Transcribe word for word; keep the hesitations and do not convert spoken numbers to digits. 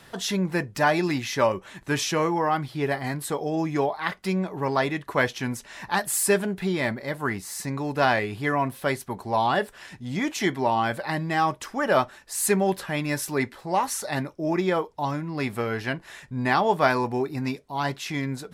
Watching The Daily Show, the show where I'm here to answer all your acting-related questions at seven p.m. every single day here on Facebook Live, YouTube Live, and now Twitter simultaneously, plus an audio-only version now available in the iTunes